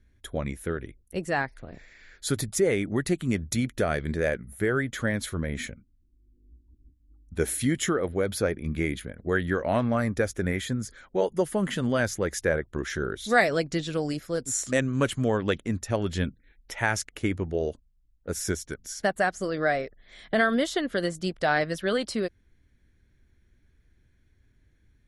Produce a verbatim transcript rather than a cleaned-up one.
twenty thirty. Exactly. So today, we're taking a deep dive into that very transformation. The future of website engagement, where your online destinations, well, they'll function less like static brochures. Right, like digital leaflets. And much more like intelligent, task-capable assistants. That's absolutely right. And our mission for this deep dive is really to